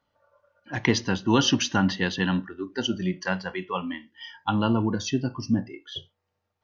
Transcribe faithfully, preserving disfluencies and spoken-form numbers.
Aquestes dues substàncies eren productes utilitzats habitualment en l'elaboració de cosmètics.